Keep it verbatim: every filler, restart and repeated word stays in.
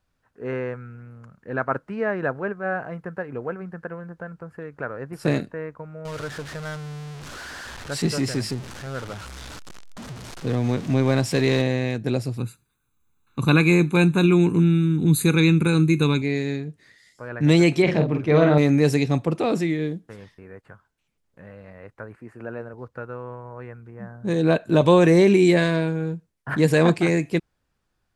eh, en la partida y la vuelve a intentar y lo vuelve a intentar y vuelve a intentar, entonces claro, es diferente sí. cómo recepcionan las sí, situaciones, sí, sí, sí. es verdad. Pero muy, muy buena serie de Last of Us. Ojalá que puedan darle un, un, un cierre bien redondito para que, para que no haya quejas, porque bueno, hoy en día se quejan por todo, así que... Sí, sí, de hecho. Eh, está difícil darle el gusto a todo hoy en día. Eh, la, la pobre Ellie ya, ya sabemos que... que